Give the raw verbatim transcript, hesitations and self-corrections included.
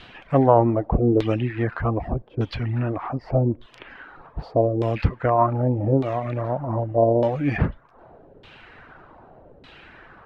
اللهم كن لوليك الحجة بن الحسن صلواتك عليه وعلى آبائه